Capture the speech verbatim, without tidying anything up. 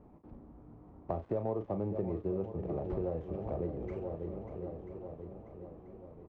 Pasé amorosamente mis dedos entre la seda de sus cabellos.